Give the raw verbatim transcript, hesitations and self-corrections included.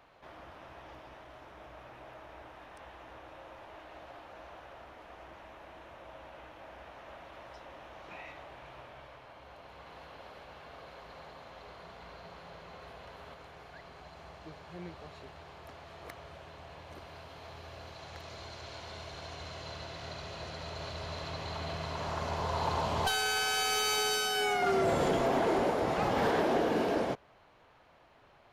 해물가시.